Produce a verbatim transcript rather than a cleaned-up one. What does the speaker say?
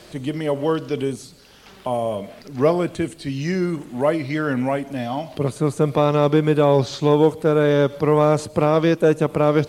to give me a word that is uh, relative to you right here and right now. Prosil jsem Pána, aby mi dal slovo, které je pro vás právě teď a právě v